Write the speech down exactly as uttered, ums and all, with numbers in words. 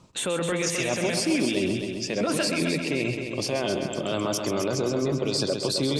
Sobre porque ¿será posible? ¿Será no, posible que, o sea, además que no las hacen bien, pero será posible